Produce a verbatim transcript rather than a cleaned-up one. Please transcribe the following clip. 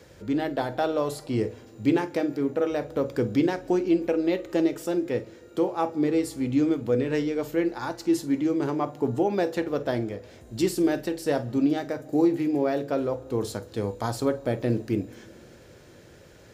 बिना data loss किए, बिना कंप्यूटर लैपटॉप के, बिना कोई इंटरनेट कनेक्शन के। तो आप मेरे इस वीडियो में बने रहिएगा फ्रेंड। आज की इस वीडियो में हम आपको वो मेथड बताएंगे जिस मेथड से आप दुनिया का कोई भी मोबाइल का लॉक तोड़ सकते हो, पासवर्ड, पैटर्न, पिन।